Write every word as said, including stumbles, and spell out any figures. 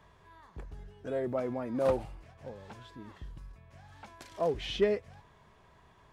that everybody might know. Hold on, what's these? Oh shit.